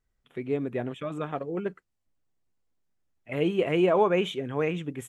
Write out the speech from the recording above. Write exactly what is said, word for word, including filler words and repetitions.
في جامد يعني، مش عاوز احرقهولك. هي هي هو بيعيش يعني، هو يعيش